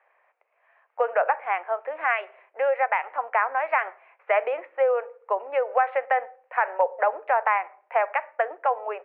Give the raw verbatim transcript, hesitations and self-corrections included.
Quân đội Bắc Hàn hôm thứ Hai đưa ra bản thông cáo nói rằng sẽ biến Seoul cũng như Washington thành một đống tro tàn theo cách tấn công nguyên